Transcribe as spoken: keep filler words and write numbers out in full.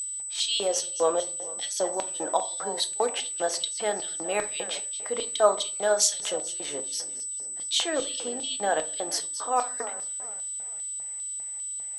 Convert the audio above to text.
She, as a woman, as a woman all whose fortune must depend on marriage, could indulge in no such illusions. But surely he need not have been so hard.